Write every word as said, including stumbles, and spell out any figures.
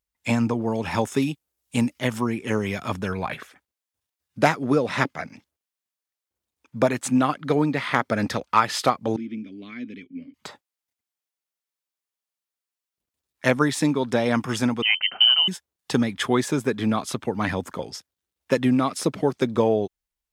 and the world healthy in every area of their life. That will happen. But it's not going to happen until I stop believing the lie that it won't. Every single day I'm presented with to make choices that do not support my health goals, that do not support the goal